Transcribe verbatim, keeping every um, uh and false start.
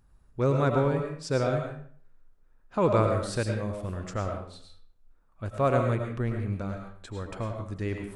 "Well, my boy," said I, "how about our setting off on our travels? I thought I might bring him back to our talk of the day before.